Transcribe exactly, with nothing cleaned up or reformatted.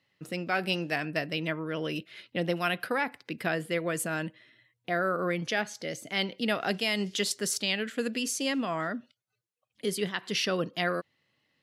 something bugging them that they never really, you know, they want to correct because there was an error or injustice. And, you know, again, just the standard for the B C M R is you have to show an error